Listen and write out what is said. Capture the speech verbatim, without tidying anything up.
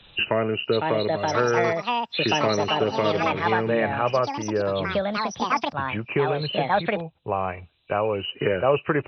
finding stuff out about her. She's finding stuff out about him. Man, how about the, um, did you kill innocent people? Did you kill innocent people? Lying. That was, yeah, that was pretty